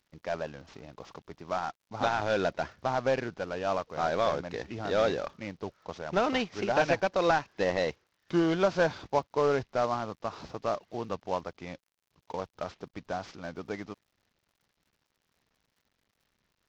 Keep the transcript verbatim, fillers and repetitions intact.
kävelyn siihen, koska piti vähän, vähän, vähän höllätä. Vähän verrytellä jalkoja. Aivan oikein. Ihan joo, niin, joo. niin tukkoseen. No niin, siitä se kato lähtee, hei. Kyllä se pakko yrittää vähän tota, tota kuntapuoltakin koettaa sitten pitää silleen, että jotenkin